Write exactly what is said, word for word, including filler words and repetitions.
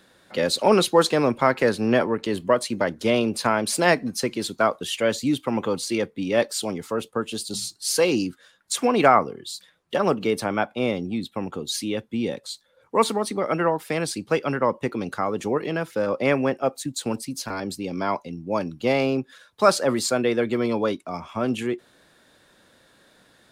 On the Sports Gambling Podcast Network is brought to you by Game Time. Snag the tickets without the stress. Use promo code C F B X on your first purchase to save twenty dollars. Download the Game Time app and use promo code C F B X. We're also brought to you by Underdog Fantasy. Play Underdog Pick'em in college or N F L and win up to twenty times the amount in one game. Plus, every Sunday, they're giving away one hundred